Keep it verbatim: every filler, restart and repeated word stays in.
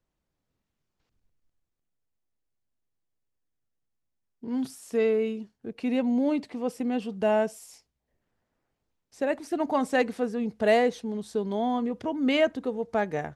Não sei. Eu queria muito que você me ajudasse. Será que você não consegue fazer um empréstimo no seu nome? Eu prometo que eu vou pagar.